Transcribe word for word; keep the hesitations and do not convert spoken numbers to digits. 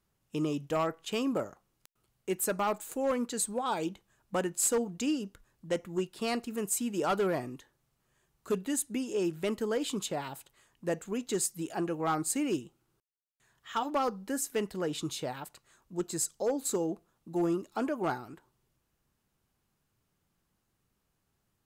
in a dark chamber. It's about four inches wide, but it's so deep that we can't even see the other end. Could this be a ventilation shaft that reaches the underground city? How about this ventilation shaft, which is also going underground?